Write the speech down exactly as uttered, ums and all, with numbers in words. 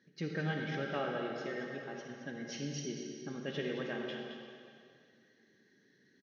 就刚刚你说到了，有些人会把钱分给亲戚，那么在这里我想